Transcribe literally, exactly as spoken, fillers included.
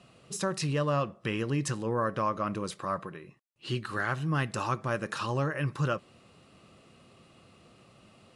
I start to yell out Bailey to lure our dog onto his property. He grabbed my dog by the collar and put a